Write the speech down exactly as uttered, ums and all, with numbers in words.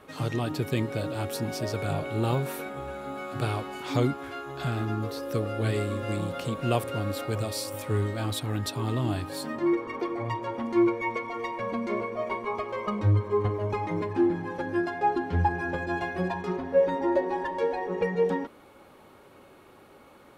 I'd like to think that absence is about love, about hope, and the way we keep loved ones with us throughout our entire lives.